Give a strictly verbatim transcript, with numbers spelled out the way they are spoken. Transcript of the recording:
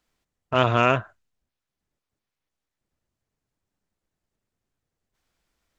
อ่าฮะ